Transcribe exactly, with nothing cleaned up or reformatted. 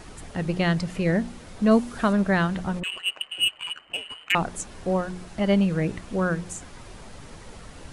I began to fear no common ground on thoughts, or, at any rate, words.